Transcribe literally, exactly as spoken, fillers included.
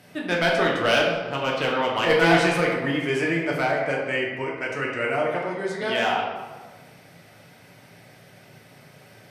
Did Metroid Dread? How much everyone liked if that? If it was just like revisiting the fact that they put Metroid Dread out a couple of years ago? Yeah.